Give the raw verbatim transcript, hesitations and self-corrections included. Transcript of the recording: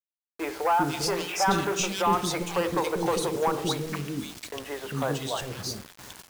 These last ten chapters of John take place over the course of one week in Jesus Christ's life.